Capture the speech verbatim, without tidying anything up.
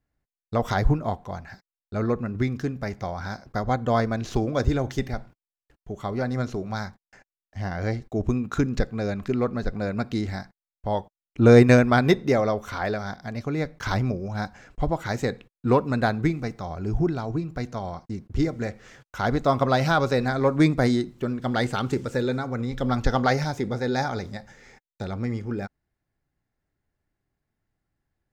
เราขายหุ้นออกก่อนฮะแล้วรถมันวิ่งขึ้นไปต่อฮะแปลว่าดอยมันสูงกว่าที่เราคิดครับภูเขายอดนี้มันสูงมากฮะเฮ้ยกูเพิ่งขึ้นจากเนินขึ้นรถมาจากเนินเมื่อกี้ฮะพอเลยเนินมานิดเดียวเราขายแล้วฮะอันนี้เขาเรียกขายหมูฮะเพราะพอขายเสร็จรถมันดันวิ่งไปต่อหรือหุ้นเราวิ่งไปต่ออีกเพียบเลยขายไปตอนกำไร ห้าเปอร์เซ็นต์ ฮะรถวิ่งไปจนกำไร สามสิบเปอร์เซ็นต์ แล้วนะวันนี้กำลังจะกำไร ห้าสิบเปอร์เซ็นต์ แล้วอะไรเงี้ยแต่เราไม่มีหุ้นแล้ว